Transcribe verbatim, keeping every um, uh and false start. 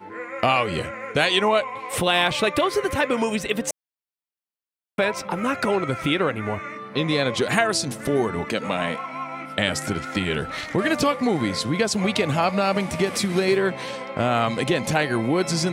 Oh, yeah. That, you know what? Flash. Like, those are the type of movies, if it's offense, I'm not going to the theater anymore. Indiana Jones. Harrison Ford will get my ass to the theater. We're going to talk movies. We got some weekend hobnobbing to get to later. Um, again, Tiger Woods is in